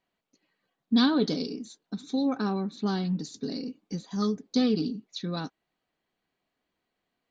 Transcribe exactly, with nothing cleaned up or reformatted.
Nowadays, a four-hour flying display is held daily throughout.